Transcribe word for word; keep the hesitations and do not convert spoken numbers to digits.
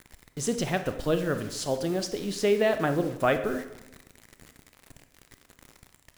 Is it to have the pleasure of insulting us that you say that, my little viper?